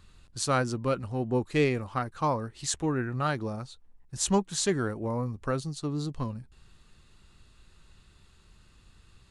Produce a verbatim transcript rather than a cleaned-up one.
Besides a buttonhole bouquet and a high collar, he sported an eyeglass and smoked a cigarette while in the presence of his opponent.